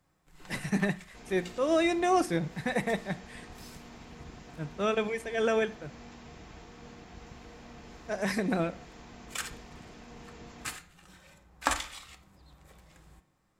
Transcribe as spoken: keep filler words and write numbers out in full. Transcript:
Sí, todo hay un negocio. A todo le voy a sacar la vuelta. No,